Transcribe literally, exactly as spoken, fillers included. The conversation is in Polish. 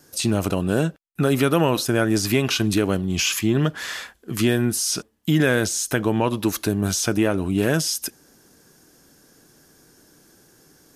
Cinawrony. No i wiadomo, serial jest większym dziełem niż film, więc ile z tego mordu w tym serialu jest?